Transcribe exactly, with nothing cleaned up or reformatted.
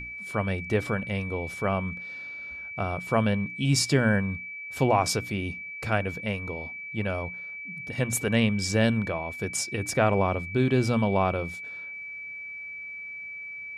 from a different angle, from uh, from an Eastern philosophy kind of angle, you know, hence the name Zen golf. It's it's got a lot of Buddhism, a lot of